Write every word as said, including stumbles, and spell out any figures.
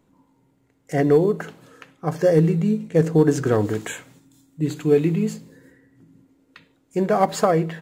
Anode of the L E D, cathode is grounded. These two L E Ds. In the upside,